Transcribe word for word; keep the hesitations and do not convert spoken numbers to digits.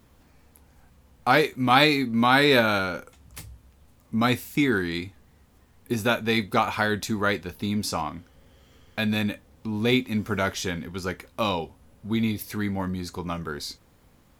I my my uh, my theory is that they got hired to write the theme song, and then late in production, it was like, oh, we need three more musical numbers.